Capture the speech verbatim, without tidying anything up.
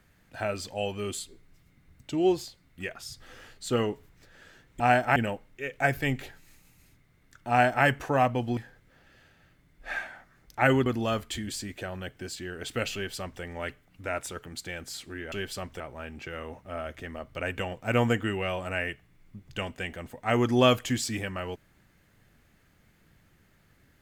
has all those tools? Yes. So I, I you know, I think I I probably I would, would love to see Kelenic this year, especially if something like that circumstance, especially if something outline Joe uh, came up. But I don't I don't think we will, and I don't think unfor- I would love to see him. I will